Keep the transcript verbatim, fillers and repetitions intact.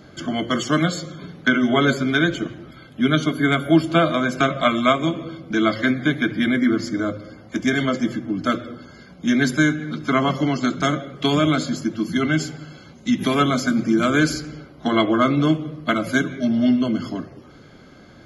Como personas, pero iguales en derecho. Y una sociedad justa ha de estar al lado de la gente que tiene diversidad, que tiene más dificultad. Y en este trabajo hemos de estar todas las instituciones y todas las entidades colaborando para hacer un mundo mejor.